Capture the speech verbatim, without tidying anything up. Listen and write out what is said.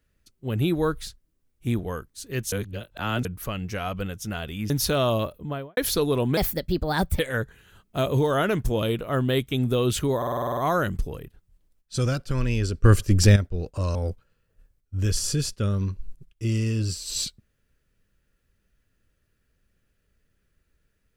when he works, he works. It's a good, fun job, and it's not easy. And so my wife's a little myth that people out there uh, who are unemployed are making those who are, are employed. So that, Tony, is a perfect example of the system is